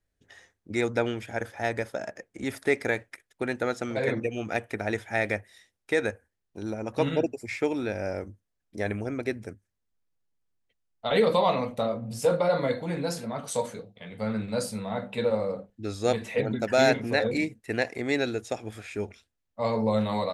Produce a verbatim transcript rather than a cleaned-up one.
جه قدامه مش عارف حاجة فيفتكرك، تكون انت مثلا ايوه. مكلمه مأكد عليه في حاجة كده. العلاقات برضه امم. في الشغل آه، يعني مهمة جدا. ايوه طبعا، انت بالذات بقى لما يكون الناس اللي معاك صافيه، يعني فاهم، الناس اللي معاك كده بالظبط، بتحب وانت بقى الخير، تنقي فاهم. تنقي مين اللي تصاحبه في الشغل. آه الله ينور